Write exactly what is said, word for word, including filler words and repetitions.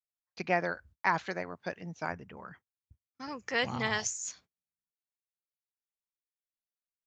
together after they were put inside the door. Oh, goodness.